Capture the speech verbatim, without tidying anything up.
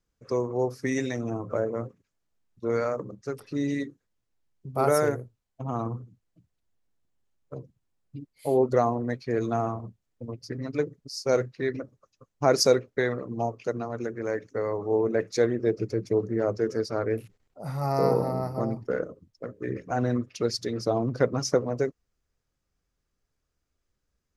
तो वो फील नहीं आ पाएगा, जो यार मतलब कि बात पूरा। सही है। हाँ, वो ग्राउंड में खेलना, मतलब सर के, हर सर पे मॉक करना, मतलब लाइक वो लेक्चर ही देते थे जो भी आते थे सारे। तो हाँ हाँ उन हाँ। पे अनइंटरेस्टिंग साउंड करना सब, मतलब